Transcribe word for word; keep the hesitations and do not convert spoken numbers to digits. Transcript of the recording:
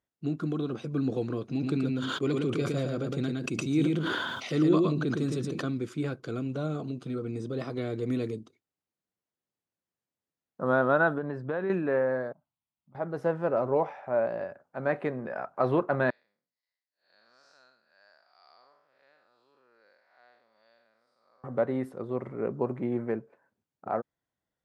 ممكن برضه أنا باحب المغامرات، ممكن بيقول لك تركيا فيها غابات هناك كتير حلوة، ممكن تنزل تكامب فيها الكلام ده، ممكن يبقى بالنسبة لي حاجة جميلة جدًا. تمام، أنا بالنسبة لي ال باحب أسافر أروح آه، أماكن أزور أماكن باريس، أزور برج إيفل.